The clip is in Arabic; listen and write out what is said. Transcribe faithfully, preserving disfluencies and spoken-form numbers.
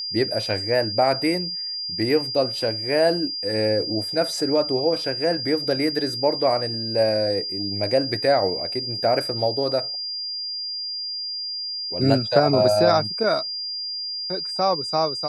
بيبقى شغال بعدين بيفضل شغال، آه، وفي نفس الوقت وهو شغال بيفضل يدرس برضه عن ال- المجال بتاعه. اكيد انت عارف الموضوع ده ولا امم انت؟ فاهمه، بس هي على فكره فك- صعبه صعبه صعبه